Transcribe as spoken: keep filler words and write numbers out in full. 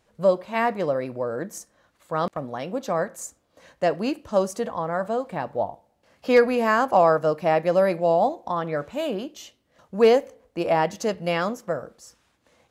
vocabulary words from, from Language Arts that we've posted on our vocab wall. Here we have our vocabulary wall on your page with the adjective, nouns, verbs.